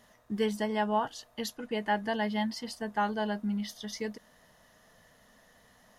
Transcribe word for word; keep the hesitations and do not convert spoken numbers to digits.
Des de llavors és propietat de l'Agència Estatal de l'Administració Tributària.